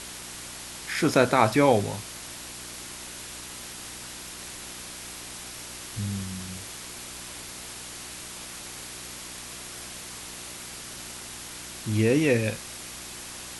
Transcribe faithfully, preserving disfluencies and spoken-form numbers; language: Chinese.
是在大叫吗？嗯，爷爷